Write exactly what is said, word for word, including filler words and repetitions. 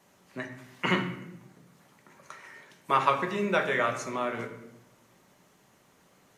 ねまあ白人だけが集まる